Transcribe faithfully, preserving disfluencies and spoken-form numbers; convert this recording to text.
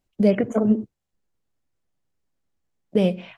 네, 그쵸. 네.